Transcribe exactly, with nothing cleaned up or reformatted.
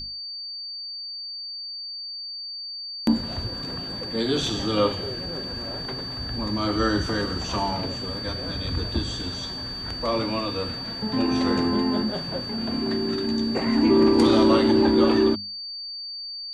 Okay, this is uh, one of my very favorite songs. I got many, but this is probably one of the most favorite. Well, I like it because